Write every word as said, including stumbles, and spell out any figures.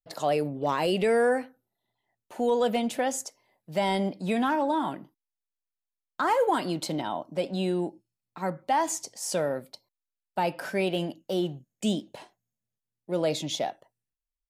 to call a wider pool of interest, then you're not alone. I want you to know that you are best served by creating a deep relationship